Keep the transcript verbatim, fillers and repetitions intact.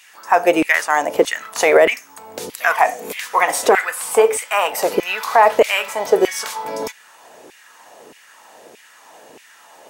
how good you guys are in the kitchen. So you ready? Okay, we're gonna start with six eggs. So can you crack the eggs into this?